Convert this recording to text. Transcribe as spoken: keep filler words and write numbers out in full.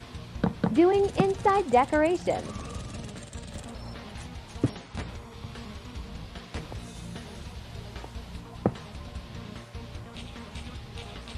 Doing inside decorations.